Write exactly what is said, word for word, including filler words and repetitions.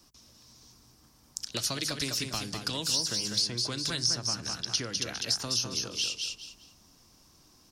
La fábrica principal de Gulfstream se encuentra en Savannah, Georgia, Estados Unidos.